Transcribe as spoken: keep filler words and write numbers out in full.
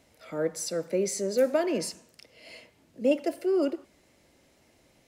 hearts or faces or bunnies. Make the food